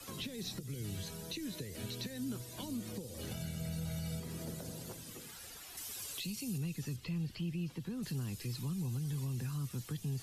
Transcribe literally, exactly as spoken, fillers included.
Chase the Blues, Tuesday at ten on four. Chasing the makers of Thames T V's The Bill tonight is one woman who, on behalf of Britain's